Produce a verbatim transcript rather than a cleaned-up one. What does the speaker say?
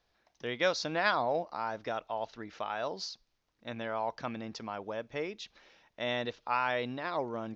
There you go. So now I've got all three files, and they're all coming into my web page. And if I now run